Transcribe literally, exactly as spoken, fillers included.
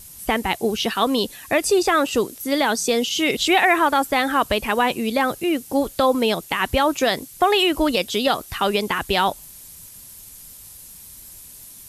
三百五十毫米。而气象署资料显示，十月二号到三号北台湾雨量预估都没有达标准，风力预估也只有桃园达标。